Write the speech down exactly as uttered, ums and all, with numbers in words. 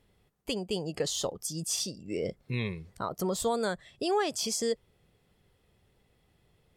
订定一个手机契约。嗯，好，怎么说呢？因为其实